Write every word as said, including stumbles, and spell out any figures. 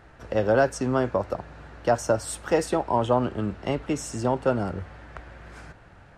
est relativement important, car sa suppression engendre une imprécision tonale.